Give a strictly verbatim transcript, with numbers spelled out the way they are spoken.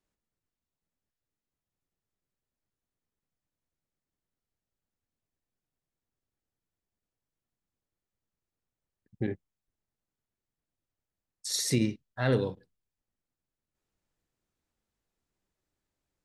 Mm. Sí, algo.